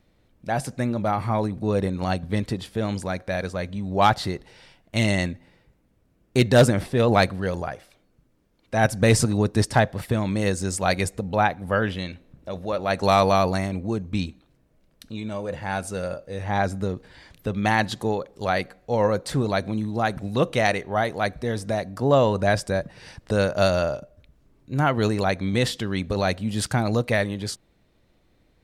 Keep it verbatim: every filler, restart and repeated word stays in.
That's the thing about Hollywood and like vintage films like that is like you watch it and it doesn't feel like real life. That's basically what this type of film is. It's like it's the black version of what like La La Land would be. You know, it has a it has the the magical like aura to it. Like when you like look at it, right? Like there's that glow. That's that the uh not really like mystery, but like you just kind of look at it and you're just